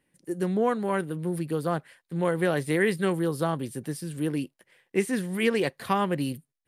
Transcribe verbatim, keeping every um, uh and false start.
the more and more the movie goes on, the more I realize there is no real zombies, that this is really this is really a comedy